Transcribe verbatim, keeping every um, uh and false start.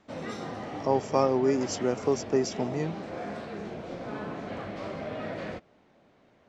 How far away is Raffles Place from here?